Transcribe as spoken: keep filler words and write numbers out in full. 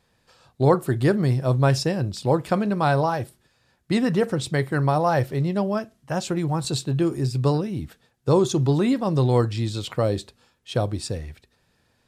Lord, forgive me of my sins. Lord, come into my life. Be the difference maker in my life. And you know what? That's what he wants us to do, is believe. Those who believe on the Lord Jesus Christ shall be saved.